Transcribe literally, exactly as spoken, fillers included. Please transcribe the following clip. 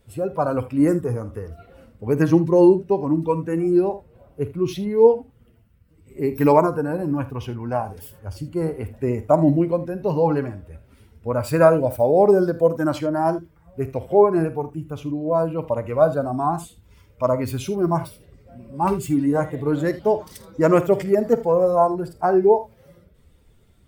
especial para los clientes de Antel. Porque este es un producto con un contenido exclusivo eh, que lo van a tener en nuestros celulares. Así que este, estamos muy contentos doblemente por hacer algo a favor del deporte nacional, de estos jóvenes deportistas uruguayos, para que vayan a más, para que se sume más, más visibilidad a este proyecto y a nuestros clientes poder darles algo